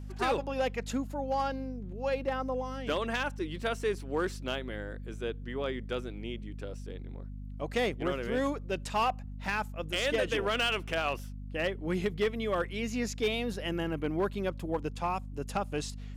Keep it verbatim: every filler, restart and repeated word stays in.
Probably like a two for one way down the line. Don't have to. Utah State's worst nightmare is that B Y U doesn't need Utah State anymore. Okay, you we're through I mean? the top half of the and schedule. And that they run out of cows. Okay, we have given you our easiest games and then have been working up toward the top, the toughest.